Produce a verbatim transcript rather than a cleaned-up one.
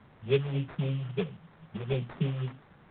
Give me Tuesday. Give me Tuesday.